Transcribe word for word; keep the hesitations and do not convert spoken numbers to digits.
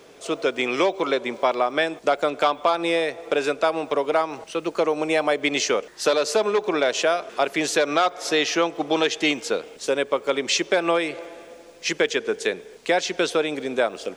sută din locurile din Parlament, dacă în campanie prezentam un program să ducă România mai binișor. Să lăsăm lucrurile așa ar fi însemnat să ieșim cu bună știință, să ne păcălim și pe noi și pe cetățeni, chiar și pe Sorin Grindeanu să-l